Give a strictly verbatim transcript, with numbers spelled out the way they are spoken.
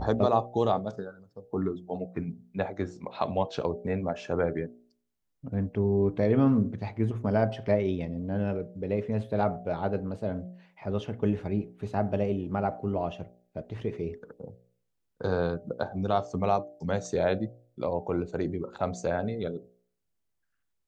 بحب طب العب كوره عامه، يعني مثلا كل اسبوع ممكن نحجز مح- ماتش او اتنين مع الشباب يعني. انتوا تقريبا بتحجزوا في ملاعب شكلها ايه؟ يعني ان انا بلاقي في ناس بتلعب عدد مثلا حداشر كل فريق، في ساعات بلاقي الملعب كله عشرة، فبتفرق في ايه؟ آه، احنا بنلعب في ملعب خماسي عادي، لو كل فريق بيبقى خمسه يعني يعني